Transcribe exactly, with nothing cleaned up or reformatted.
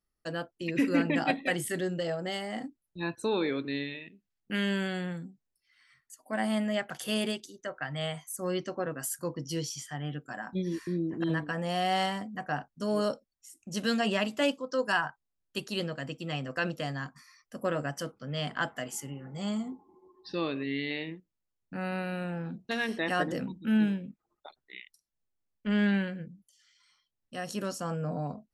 かなっていう不安があったりするんだよね。いや、そうよね。うん。そこら辺のやっぱ経歴とかね、そういうところがすごく重視されるから、うんうんうん。なかなかね、なんかどう、自分がやりたいことができるのかできないのかみたいなところがちょっとね、あったりするよね。そうね。うーん。なんかやいや、っぱ日でも、本の文化うん、ね。うん。いや、ヒロさんの